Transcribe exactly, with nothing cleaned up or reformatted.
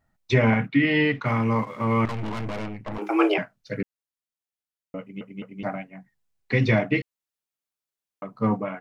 Jadi kalau uh, rombongan bareng teman-teman ya, jadi uh, ini ini ini caranya. Oke, jadi uh, ke Bandung